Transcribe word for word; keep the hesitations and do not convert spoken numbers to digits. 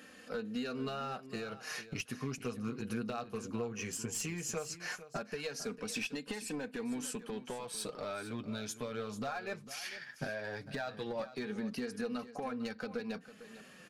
diena ir iš tikrųjų šitos dvi datos glaudžiai susijusios. Apie jas ir pasišnekėsime, apie mūsų tautos liūdną istorijos dalį. Gedulo ir vilties diena, ko niekada ne...